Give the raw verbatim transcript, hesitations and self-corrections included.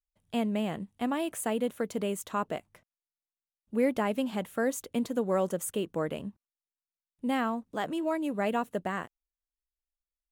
And man, am I excited for today's topic. We're diving headfirst into the world of skateboarding. Now, let me warn you right off the bat.